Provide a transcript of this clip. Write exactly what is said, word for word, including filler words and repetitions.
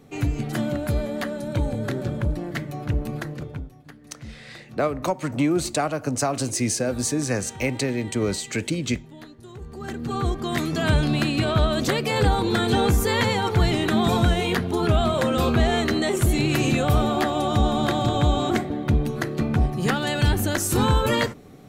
Now, in corporate news, Tata Consultancy Services has entered into a strategic